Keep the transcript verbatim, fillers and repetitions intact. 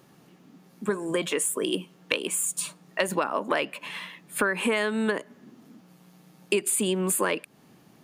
religiously based as well. Like, for him, it seems like